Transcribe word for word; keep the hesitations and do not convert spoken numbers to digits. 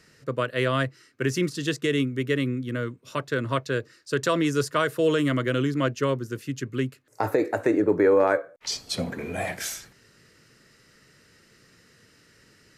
about A I, but it seems to just getting be getting you know hotter and hotter. So tell me, is the sky falling? Am I going to lose my job? Is the future bleak? I think I think you're going to be all right. Just relax.